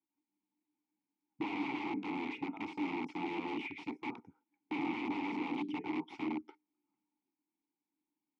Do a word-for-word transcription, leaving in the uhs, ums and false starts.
Мы можем, конечно, основываться на имеющихся фактах, но мы должны возводить это в абсолют.